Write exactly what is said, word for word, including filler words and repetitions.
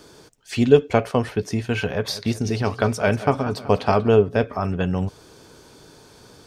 Viele plattformspezifische Apps ließen sich auch ganz einfach als portable Webanwendung